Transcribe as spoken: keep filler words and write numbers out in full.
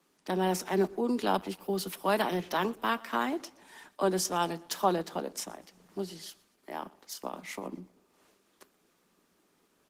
dann war das eine unglaublich große Freude, eine Dankbarkeit. Und es war eine tolle, tolle Zeit. Muss ich, ja, das war schon